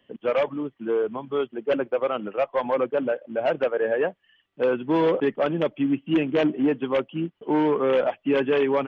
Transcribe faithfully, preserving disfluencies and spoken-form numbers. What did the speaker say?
جرابلوس لمنبوج لقال لك دفران الرقم ولا قال لهر دفره هيا زبو قانون بي في سي انقال هي جواكي و احتياجي وان